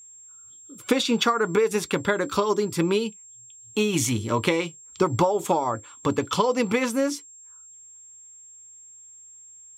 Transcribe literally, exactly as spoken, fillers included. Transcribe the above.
Fishing charter business compared to clothing, to me, easy, okay? They're both hard. But the clothing business,